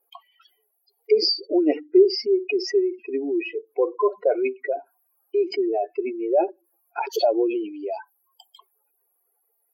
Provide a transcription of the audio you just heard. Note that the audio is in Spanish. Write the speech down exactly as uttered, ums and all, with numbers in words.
Es una especie que se distribuye por Costa Rica, Isla Trinidad hasta Bolivia.